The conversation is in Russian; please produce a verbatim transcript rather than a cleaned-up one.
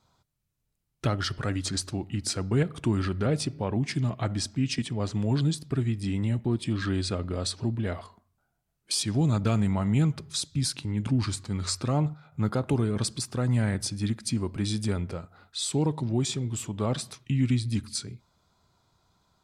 Также правительству и ЦБ к той же дате поручено обеспечить возможность проведения платежей за газ в рублях. Всего на данный момент в списке недружественных стран, на которые распространяется директива президента, сорок восемь государств и юрисдикций.